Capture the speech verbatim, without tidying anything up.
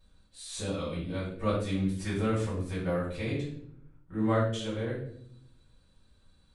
So you have brought him thither from the barricade? Remarked Javert.